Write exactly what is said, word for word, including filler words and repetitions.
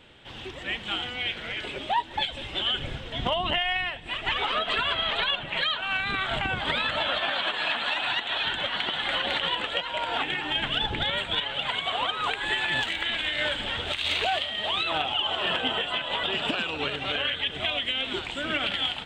Same time. Hold hands! Jump, jump, jump! Big tidal wave there. All right, get together, guys. Turn around.